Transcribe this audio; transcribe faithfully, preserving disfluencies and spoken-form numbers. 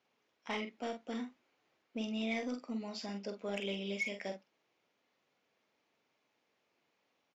al Papa, venerado como santo por la Iglesia Católica.